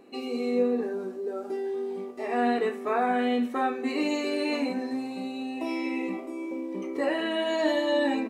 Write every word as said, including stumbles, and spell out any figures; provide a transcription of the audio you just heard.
And if I'm from me, thank